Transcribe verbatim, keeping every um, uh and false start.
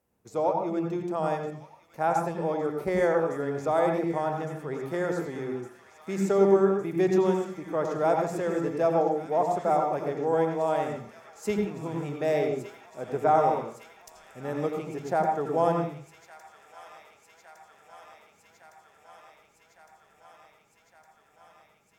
Exalt you in due time, casting all your care or your anxiety upon him, for he cares for you. Be sober, be vigilant, because your adversary the devil walks about like a roaring lion, seeking whom he may uh, devour. And then looking to chapter one,